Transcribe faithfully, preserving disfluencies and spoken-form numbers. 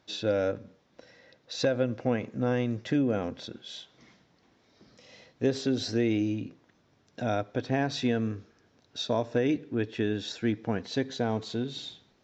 uh, seven point nine two ounces. This is the uh, potassium sulfate, which is three point six ounces.